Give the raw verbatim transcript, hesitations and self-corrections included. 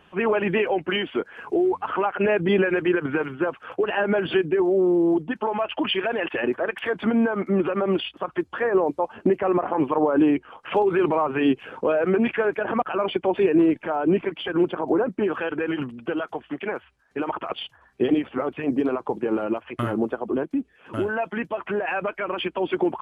في والديه اون بليس واخلاق نبيله نبيله بزاف بزاف والعمل جدي والدبلومات كلشي غني على التعريف. انا كنت كنتمنى زعما من صافي تري لونطون ملي كان المرحوم زروالي فوزي البرازي ملي كنحماق على رشيد طوسي يعني ملي كنكتشف المنتخب الاولمبي الخير ديالي بدا لاكوب في مكناس الا ما قطعتش يعني في سبعة وتسعين دينا لاكوب ديال لافريك المنتخب الاولمبي ولا بليبارت اللعابه كان رشيد طوسي يكون